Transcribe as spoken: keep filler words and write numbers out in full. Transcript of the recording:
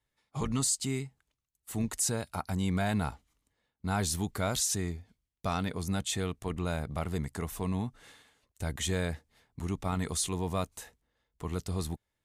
Hodnosti, funkce a ani jména. Náš zvukař si pány označil podle barvy mikrofonu, takže budu pány oslovovat podle toho zvuku.